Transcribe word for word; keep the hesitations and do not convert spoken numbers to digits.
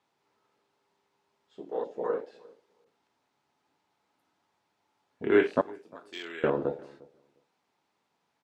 support for it. Here is some material that